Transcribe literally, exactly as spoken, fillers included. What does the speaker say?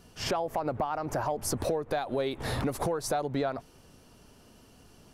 shelf on the bottom to help support that weight, and of course that'll be on